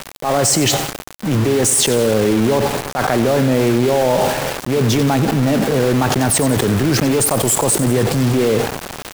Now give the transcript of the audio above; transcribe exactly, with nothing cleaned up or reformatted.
pavarësisht idejes që jo ta kalojme, jo, jo gjithë makinacione të ndryshme, jo status quo mediatike